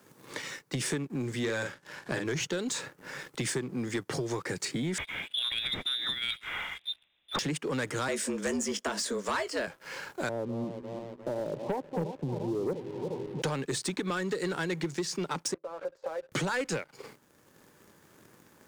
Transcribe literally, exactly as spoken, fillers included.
Die finden wir ernüchternd, die finden wir provokativ. Schlicht und ergreifend, wenn sich das so weiter ähm, äh, fortsetzen würde, dann ist die Gemeinde in einer gewissen absehbaren Zeit pleite.